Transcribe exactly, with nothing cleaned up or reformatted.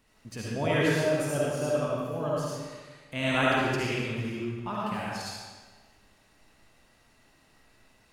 It's Moyer seven seven seven on the forums, and I do the Taking the View podcast.